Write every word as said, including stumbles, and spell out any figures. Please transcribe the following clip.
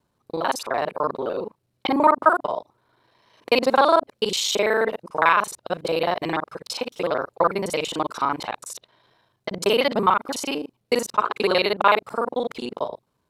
less red or blue, and more purple. They develop a shared grasp of data in their particular organizational context. A data democracy is populated by purple people,